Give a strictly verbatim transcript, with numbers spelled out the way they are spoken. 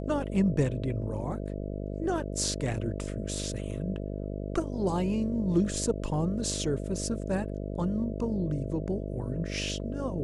not embedded in rock, not scattered through sand, but lying loose upon the surface of that unbelievable orange snow.